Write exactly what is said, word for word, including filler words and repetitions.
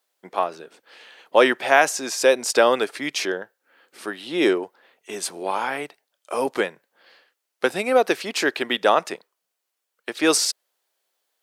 positive. While your past is set in stone, the future for you is wide open. But thinking about the future can be daunting. It feels